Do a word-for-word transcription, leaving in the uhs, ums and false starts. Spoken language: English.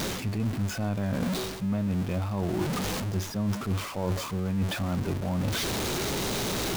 Deep inside her, men in their hold, the stones could fall through any time they wanted.